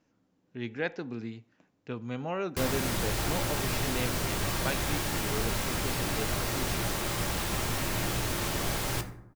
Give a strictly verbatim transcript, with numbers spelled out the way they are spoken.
Regrettably, the Memorial Garden bears no official name and is likely to be relocated later this year.